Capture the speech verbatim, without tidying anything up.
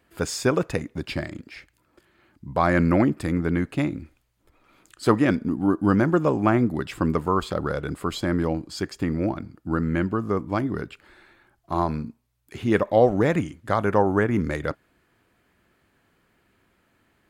facilitate the change by anointing the new king. So again, re- remember the language from the verse I read in First Samuel sixteen one. Remember the language. Um, he had already, God had already made up.